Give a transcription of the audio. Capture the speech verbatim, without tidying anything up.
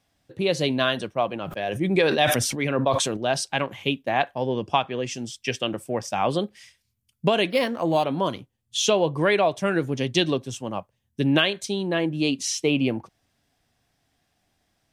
The P S A nines are probably not bad. If you can get that for three hundred bucks or less, I don't hate that, although the population's just under four thousand. But again, a lot of money. So a great alternative, which I did look this one up, the nineteen ninety-eight Stadium